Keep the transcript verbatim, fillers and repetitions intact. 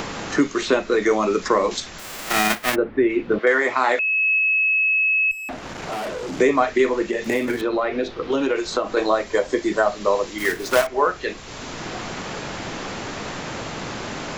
two percent that go into the probes, uh, and that the, the very high, uh, they might be able to get name, image, and likeness, but limited at something like uh, fifty thousand dollars a year. Does that work? And